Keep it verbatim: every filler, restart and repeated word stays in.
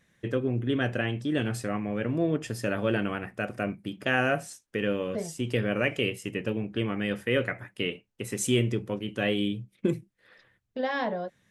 Le toca un clima tranquilo, no se va a mover mucho, o sea, las bolas no van a estar tan picadas, pero Sí. sí que es verdad que si te toca un clima medio feo, capaz que, que se siente un poquito ahí. Claro,